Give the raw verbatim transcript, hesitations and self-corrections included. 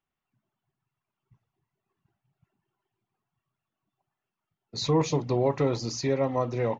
The source of the water is the Sierra Madre Aquifers.